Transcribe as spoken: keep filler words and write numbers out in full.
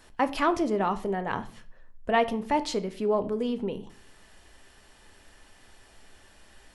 I've counted it often enough, but I can fetch it if you won't believe me.